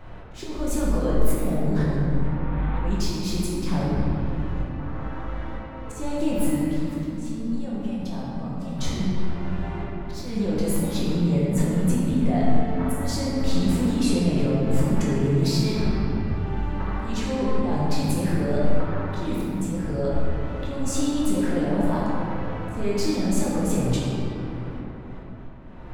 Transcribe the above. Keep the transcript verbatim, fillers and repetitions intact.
生活效果自然无痕，维持时间长。西安电子皮肤中心业务院长王彦初是有着三十余年从业经历的资深皮肤医学美容副主任医师，提出养质结合、质粉结合、中西医结合疗法，且治疗效果显著。